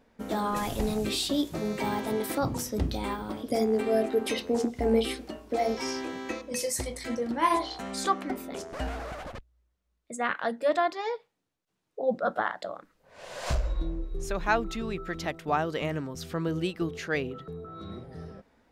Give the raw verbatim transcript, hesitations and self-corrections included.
Die, and then the sheep will die, then the fox would die. Then the world would just be a miserable place. Et ce serait très dommage. Stop and think. Is that a good idea or a bad one? So how do we protect wild animals from illegal trade?